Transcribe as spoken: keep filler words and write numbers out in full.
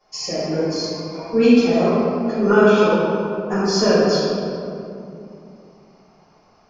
segments: retail, commercial, and service.